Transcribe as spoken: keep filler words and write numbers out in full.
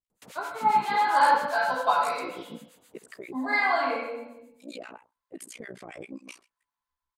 Okay, yeah, that's that's funny. It's crazy. Really? Yeah, it's terrifying.